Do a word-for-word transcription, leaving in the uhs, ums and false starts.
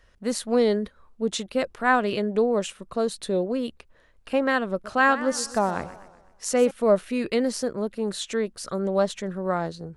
This wind, which had kept Prouty indoors for close to a week, came out of a cloudless sky, save for a few innocent-looking streaks on the western horizon.